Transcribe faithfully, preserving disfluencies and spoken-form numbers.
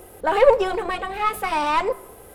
เราให้มันยืมทำไมตั้งห้าแสน